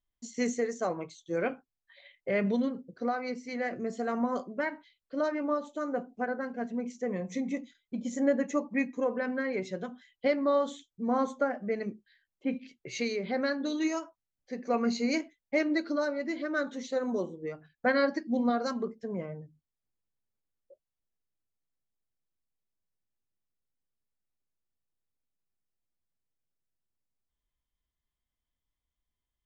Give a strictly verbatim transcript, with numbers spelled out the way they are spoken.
SteelSeries almak istiyorum. E, bunun klavyesiyle mesela ben klavye mouse'tan da paradan kaçmak istemiyorum. Çünkü ikisinde de çok büyük problemler yaşadım. Hem mouse mouse'da benim tik şeyi hemen doluyor, tıklama şeyi, hem de klavyede hemen tuşlarım bozuluyor. Ben artık bunlardan bıktım yani.